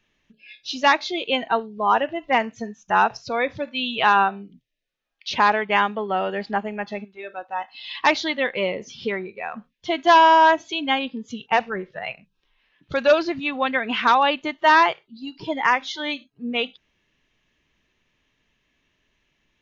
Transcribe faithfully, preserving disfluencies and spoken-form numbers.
She's actually in a lot of events and stuff. Sorry for the um, chatter down below. There's nothing much I can do about that. Actually, there is. Here you go. Ta-da! See, now you can see everything. For those of you wondering how I did that, you can actually make